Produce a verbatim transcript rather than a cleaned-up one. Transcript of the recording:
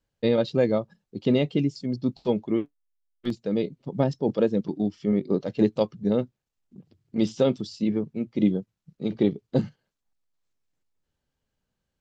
Eu acho legal. É que nem aqueles filmes do Tom Cruise também. Mas, pô, por exemplo, o filme, o- aquele Top Gun, Missão Impossível, incrível. Incrível.